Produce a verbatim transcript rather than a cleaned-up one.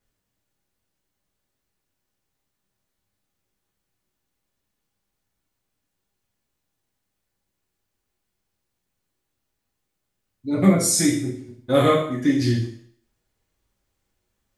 Sim. Aham, entendi.